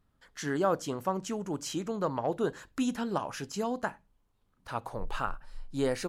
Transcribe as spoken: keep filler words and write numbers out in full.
只要警方揪住其中的矛盾，逼他老实交代，他恐怕也是